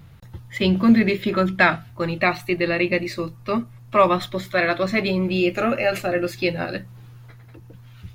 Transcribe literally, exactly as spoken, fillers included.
Se incontri difficoltà con i tasti della riga di sotto, prova a spostare la tua sedia indietro e alzare lo schienale.